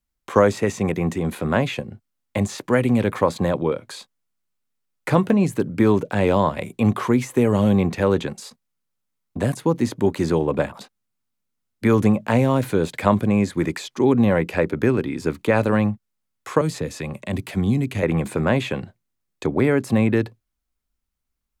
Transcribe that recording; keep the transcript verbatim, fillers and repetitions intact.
processing it into information, and spreading it across networks. Companies that build A I increase their own intelligence. That's what this book is all about. Building A I-first companies with extraordinary capabilities of gathering, processing, and communicating information to where it's needed,